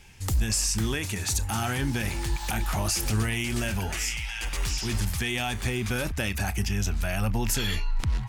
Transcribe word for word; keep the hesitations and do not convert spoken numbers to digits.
The slickest R and B across three levels, with V I P birthday packages available too.